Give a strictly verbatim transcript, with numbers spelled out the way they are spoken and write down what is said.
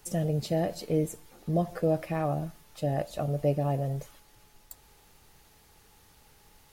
standing church is Mokuakawa Church on the Big Island.